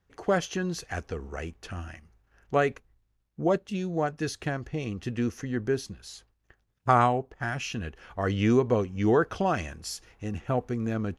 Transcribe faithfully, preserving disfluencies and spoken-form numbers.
questions at the right time. Like, what do you want this campaign to do for your business? How passionate are you about your clients in helping them